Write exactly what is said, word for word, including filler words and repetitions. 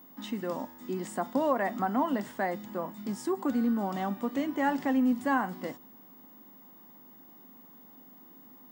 acido il sapore ma non l'effetto. Il succo di limone è un potente alcalinizzante.